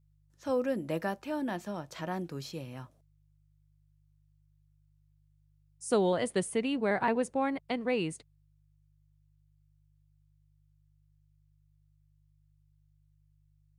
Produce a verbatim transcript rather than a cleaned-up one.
서울은 내가 태어나서 자란 도시예요. Seoul is the city where I was born and raised.